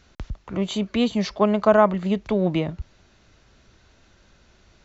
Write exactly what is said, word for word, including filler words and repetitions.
включи песню школьный корабль в ютубе